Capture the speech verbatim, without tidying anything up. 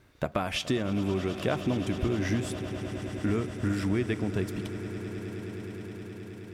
T'as pas acheté un nouveau jeu de cartes, non, tu peux juste le, le jouer dès qu'on t'a expliqué.